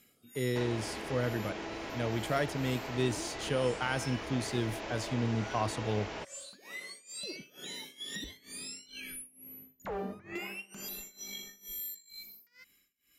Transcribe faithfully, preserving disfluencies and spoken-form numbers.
is for everybody. You know, we try to make this show as inclusive as humanly possible.